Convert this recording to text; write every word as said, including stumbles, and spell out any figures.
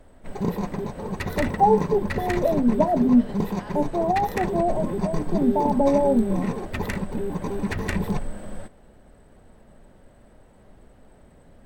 Supposed to stay in Zebulun, a philosopher of ancient Babylonia.